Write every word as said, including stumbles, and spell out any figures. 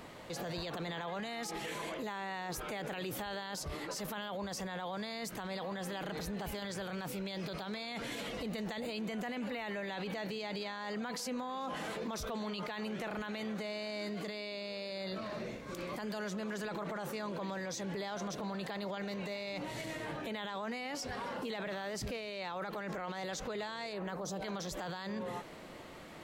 Estadilla també en aragonès, les teatralizadas se fan algunes en aragonès, també algunes de les representacions del Renacimiento també, intentant, intentant emplearlo en la vida diaria al máximo, nos comunican internamente entre el, tanto los miembros de la corporación como los empleados, nos comunican igualmente en aragonés, y la verdad es que ahora con el programa de la escuela es una cosa que hemos estado dando